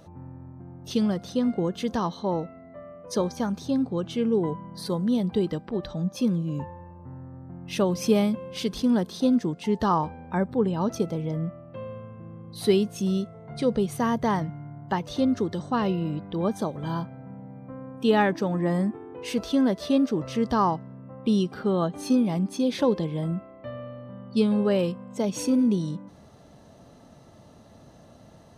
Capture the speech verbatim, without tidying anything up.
听了天国之道后，走向天国之路所面对的不同境遇，首先是听了天主之道而不了解的人，随即就被撒旦把天主的话语夺走了。第二种人是听了天主之道立刻欣然接受的人，因为在心里